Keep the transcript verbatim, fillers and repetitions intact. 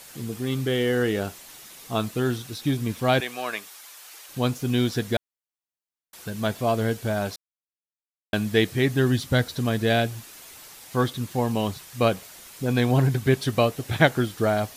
in the Green Bay area on Thursday, excuse me, Friday morning, once the news had got that my father had passed. And they paid their respects to my dad, first and foremost, but then they wanted to bitch about the Packers draft.